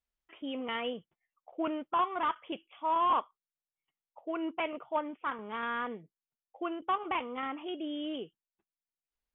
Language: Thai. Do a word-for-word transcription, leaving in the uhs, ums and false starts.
ทีมไงคุณต้องรับผิดชอบคุณเป็นคนสั่งงานคุณต้องแบ่งงานให้ดี